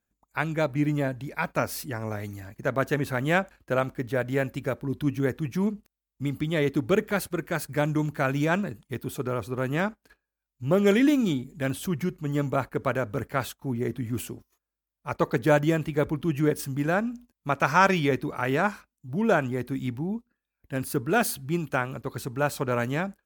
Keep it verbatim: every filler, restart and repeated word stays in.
anggap dirinya di atas yang lainnya. Kita baca misalnya dalam Kejadian tiga puluh tujuh ayat tujuh, mimpinya yaitu berkas-berkas gandum kalian, yaitu saudara-saudaranya, mengelilingi dan sujud menyembah kepada berkasku, yaitu Yusuf. Atau Kejadian tiga puluh tujuh ayat sembilan, matahari yaitu ayah, bulan yaitu ibu, dan sebelas bintang atau kesebelas saudaranya